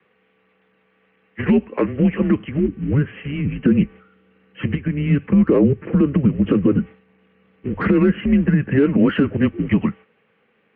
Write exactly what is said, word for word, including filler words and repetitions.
유럽 안보협력기구 오에스씨 위장인 지비그니에프 라우 폴란드 외무장관은 우크라이나 시민들에 대한 러시아 군의 공격을